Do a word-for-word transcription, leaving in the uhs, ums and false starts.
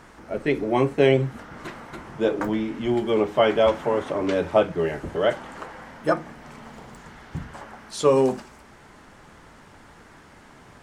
I think one thing that we you were going to find out for us on that H U D grant, correct? Yep. So